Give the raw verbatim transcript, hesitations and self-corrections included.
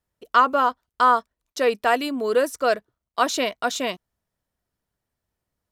आबा आ चैताली मोरजकर अशें अशें